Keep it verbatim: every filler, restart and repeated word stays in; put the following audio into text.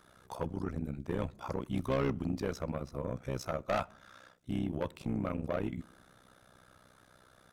거부를 했는데요. 바로 이걸 문제 삼아서 회사가 이 워킹맘과의